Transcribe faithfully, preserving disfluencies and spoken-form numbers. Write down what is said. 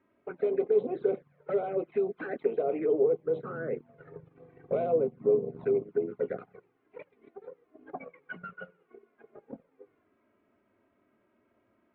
Attend to business, or I'll chew patches out of your worthless hide. Well, it will soon be forgotten.